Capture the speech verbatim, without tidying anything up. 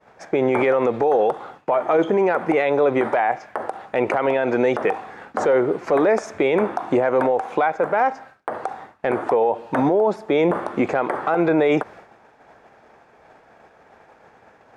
spin you get on the ball by opening up the angle of your bat and coming underneath it. So for less spin, you have a more flatter bat, and for more spin, you come underneath